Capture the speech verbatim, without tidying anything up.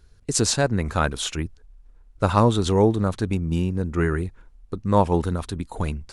It's a saddening kind of street. The houses are old enough to be mean and dreary, but not old enough to be quaint.